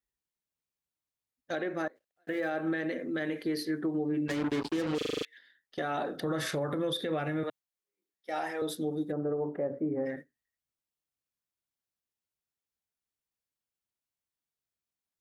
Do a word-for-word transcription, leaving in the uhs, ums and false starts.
अरे भाई, अरे यार मैंने मैंने केसरी टू मूवी नहीं देखी है। मुझे क्या थोड़ा शॉर्ट में उसके बारे में बता, क्या है उस मूवी के अंदर, वो कैसी है?